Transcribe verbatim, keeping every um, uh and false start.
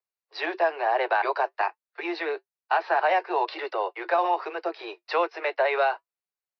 絨毯があればよかった。冬中、朝早く起きると床を踏むとき、超冷たいわ。